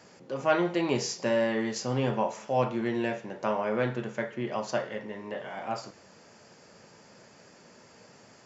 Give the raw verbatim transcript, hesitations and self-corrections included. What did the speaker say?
The funny thing is there is only about four durian left in the town. I went to the factory outside and then I ask